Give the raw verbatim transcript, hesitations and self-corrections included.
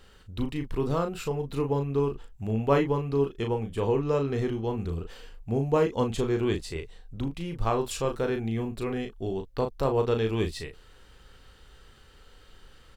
দুটি প্রধান সমুদ্র বন্দর মুম্বাই বন্দর এবং জওহরলাল নেহেরু বন্দর মুম্বাই অঞ্চলে রয়েছে, দুটিই ভারত সরকারের নিয়ন্ত্রণে ও তত্ত্বাবধানে রয়েছে।